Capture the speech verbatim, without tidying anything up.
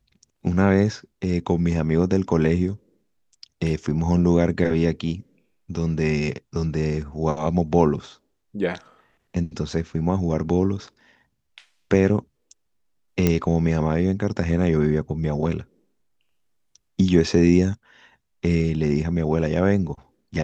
Una vez eh, con mis amigos del colegio eh, fuimos a un lugar que había aquí donde, donde jugábamos bolos. Ya. Entonces fuimos a jugar bolos, pero eh, como mi mamá vivía en Cartagena, yo vivía con mi abuela. Y yo ese día eh, le dije a mi abuela, ya vengo. Ya